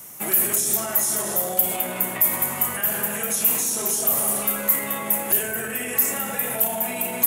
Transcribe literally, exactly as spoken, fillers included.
With your smile so warm and your cheeks so soft, there is nothing for me.